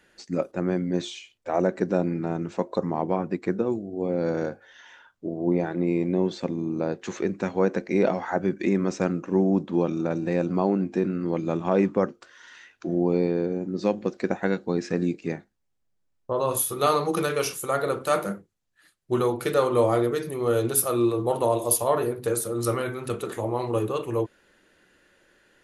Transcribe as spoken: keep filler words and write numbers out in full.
لا تمام ماشي، تعالى كده ن- نفكر مع بعض كده و... ويعني نوصل. تشوف انت هوايتك ايه او حابب ايه، مثلا رود ولا اللي هي الماونتن ولا الهايبر، ونظبط كده حاجة كويسة ليك يعني. خلاص، لا انا ممكن اجي اشوف العجله بتاعتك، ولو كده ولو عجبتني ونسال برضه على الاسعار. يعني انت اسال زمايلك اللي انت بتطلع معاهم رايدات، ولو